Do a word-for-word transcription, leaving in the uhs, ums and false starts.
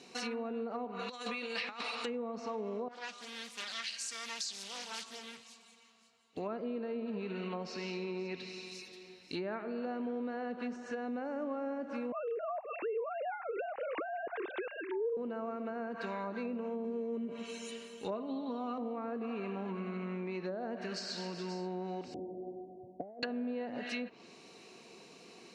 والأرض بالحق وصوركم فأحسن صوركم وإليه المصير يعلم ما في السماوات وما تعلنون والله عليم بذات الصدور. ألم يأتكم